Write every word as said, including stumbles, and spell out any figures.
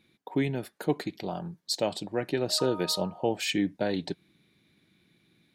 "Queen of Coquitlam" started regular service on Horseshoe Bay.